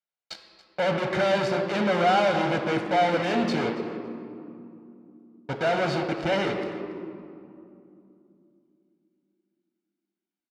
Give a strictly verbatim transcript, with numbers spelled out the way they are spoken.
or because of immorality that they've fallen into. But that wasn't the case.